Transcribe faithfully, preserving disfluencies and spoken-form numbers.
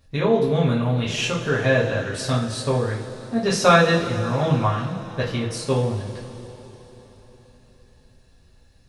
The old woman only shook her head at her son's story and decided in her own mind that he had stolen it.